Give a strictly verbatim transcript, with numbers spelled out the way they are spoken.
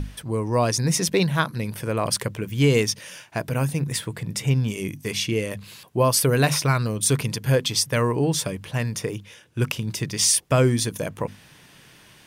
will rise. And this has been happening for the last couple of years, uh, but I think this will continue this year. Whilst there are less landlords looking to purchase, there are also plenty looking to dispose of their property.